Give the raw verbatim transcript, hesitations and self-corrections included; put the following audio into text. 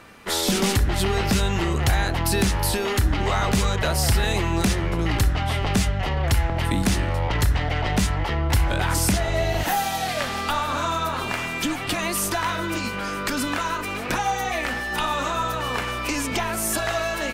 Shoes with a new attitude. Why would I sing the blues for you? I say, hey, uh-huh, you can't stop me, 'cause my pain, uh-huh, is gasoline.